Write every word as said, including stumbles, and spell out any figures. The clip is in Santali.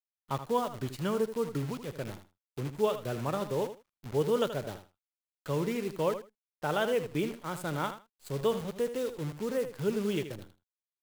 ᱟᱠᱚᱣᱟᱜ ᱵᱤᱪᱷᱱᱟᱹᱣ ᱨᱮᱠᱚ ᱰᱩᱵᱩᱡ ᱟᱠᱟᱱᱟ᱾ ᱩᱱᱠᱩᱣᱟᱜ ᱜᱟᱞᱢᱟᱨᱟᱣ ᱫᱚ ᱵᱚᱫᱚᱞ ᱟᱠᱟᱫᱟ᱾ ᱠᱟᱹᱣᱰᱤ ᱨᱮᱠᱚᱨᱰ ᱛᱟᱞᱟᱨᱮ ᱵᱤᱱ ᱟᱸᱥ ᱟᱱᱟᱜ ᱥᱚᱫᱚᱨ ᱦᱚᱛᱮᱛᱮ ᱩᱱᱠᱩ ᱨᱮ ᱜᱷᱟᱹᱞ ᱦᱩᱭ ᱟᱠᱟᱱᱟ᱾